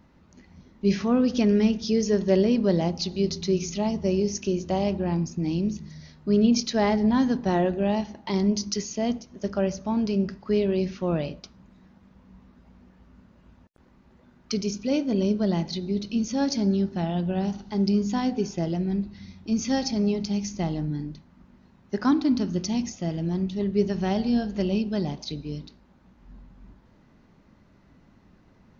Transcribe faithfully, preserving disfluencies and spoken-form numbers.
Before we can make use of the label attribute to extract the use case diagrams names, we need to add another paragraph and to set the corresponding query for it. To display the label attribute, insert a new paragraph and inside this element, insert a new text element. The content of the text element will be the value of the label attribute.